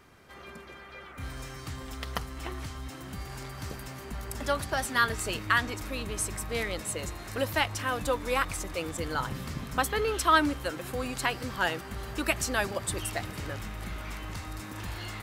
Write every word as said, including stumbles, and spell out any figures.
A dog's personality and its previous experiences will affect how a dog reacts to things in life. By spending time with them before you take them home, you'll get to know what to expect from them.